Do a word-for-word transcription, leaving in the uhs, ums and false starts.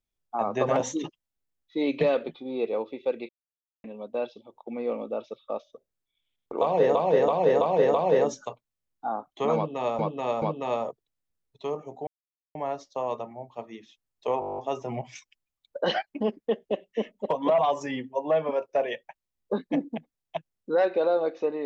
آه حددها طبعا في أصلا. في جاب كبير او في فرق بين المدارس الحكوميه والمدارس الخاصه في الوقت اه يا اسطى يا اه يا اسطى اه يا اسطى اه بتوع نمط ال نمط نمط ال- بتوع الحكومة يا اسطى دمهم خفيف، بتوع الخاص دمهم والله العظيم والله ما بتريق. لا كلامك سليم.